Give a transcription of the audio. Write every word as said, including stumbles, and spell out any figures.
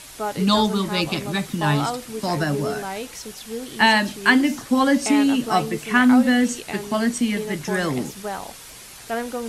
but it nor will they get recognised for their really work. Like, so it's really easy um, to use. And the quality and of the canvas, the quality of the drills. As well. Then I'm going